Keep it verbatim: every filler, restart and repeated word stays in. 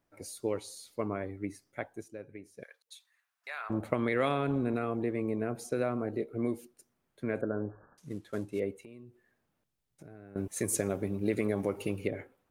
a source for my re- practice-led research. Yeah, I'm from Iran and now I'm living in Amsterdam. I, li- I moved to Netherlands in twenty eighteen. And since then I've been living and working here.